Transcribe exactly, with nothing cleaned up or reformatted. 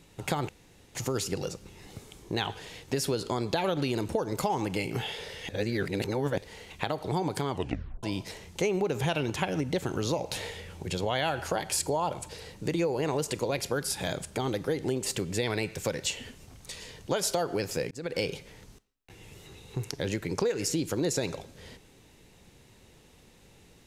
controversialism. Now, this was undoubtedly an important call in the game. You're getting over it. Had Oklahoma come up with the game would have had an entirely different result, which is why our crack squad of video analytical experts have gone to great lengths to examine the footage. Let's start with Exhibit A. As you can clearly see from this angle,